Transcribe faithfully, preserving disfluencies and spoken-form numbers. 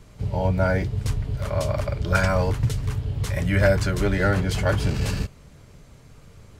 all night, uh, loud, and you had to really earn your stripes in there.